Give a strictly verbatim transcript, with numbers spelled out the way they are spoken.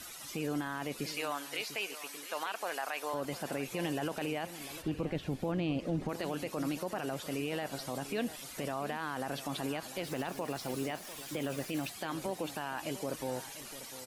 Ha sido una decisión triste y difícil de tomar por el arraigo de esta tradición en la localidad y porque supone un fuerte golpe económico para la hostelería y la restauración, pero ahora la responsabilidad es velar por la seguridad de los vecinos. Tampoco está el cuerpo